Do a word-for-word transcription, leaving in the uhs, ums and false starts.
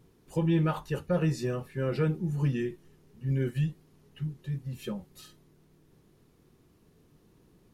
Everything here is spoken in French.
Premier martyr parisien fut un jeune ouvrier d'une vie tout édifiante.